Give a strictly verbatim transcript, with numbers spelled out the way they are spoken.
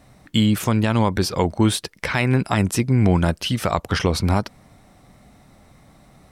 die von Januar bis August keinen einzigen Monat tiefer abgeschlossen hat?